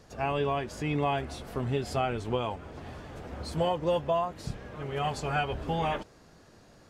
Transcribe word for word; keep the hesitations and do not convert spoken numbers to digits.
Tally lights, scene lights from his side as well. Small glove box, and we also have a pull-out